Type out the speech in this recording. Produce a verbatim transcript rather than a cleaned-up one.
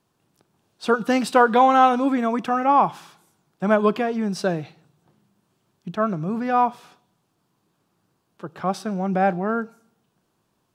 Certain things start going on in the movie, you know, we turn it off. They might look at you and say, you turn the movie off for cussing one bad word?